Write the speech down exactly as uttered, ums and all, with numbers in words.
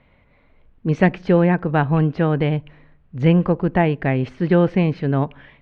三崎町役場本町で全国大会出場選手の